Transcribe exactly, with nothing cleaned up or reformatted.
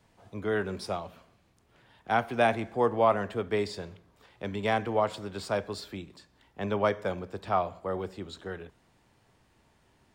and girded himself. After that, he poured water into a basin and began to wash the disciples' feet and to wipe them with the towel wherewith he was girded.